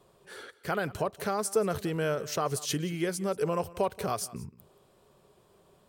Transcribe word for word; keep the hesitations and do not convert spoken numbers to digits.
Kann ein Podcaster, nachdem er scharfes Chili gegessen hat, immer noch podcasten?